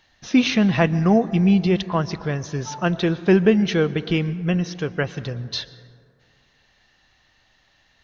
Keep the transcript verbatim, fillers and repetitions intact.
Secession had no immediate consequences until Filbinger became minister-president.